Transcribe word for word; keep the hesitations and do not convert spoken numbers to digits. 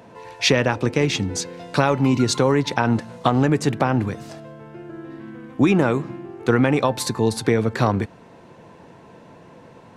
shared applications, cloud media storage, and unlimited bandwidth. We know there are many obstacles to be overcome.